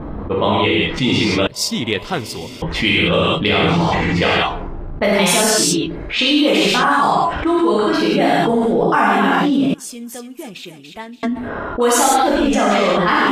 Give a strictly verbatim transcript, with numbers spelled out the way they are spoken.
各方也进行了系列探索，取得了良好成效。本台消息：十一月十八号，中国科学院公布二零二一年新增院士名单，我校特聘教授